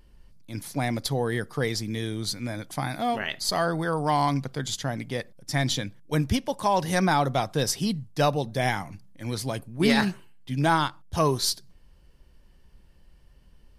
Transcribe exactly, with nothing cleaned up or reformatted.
inflammatory or crazy news, and then it find oh right. sorry, we were wrong, but they're just trying to get attention. When people called him out about this, he doubled down and was like, we yeah. do not post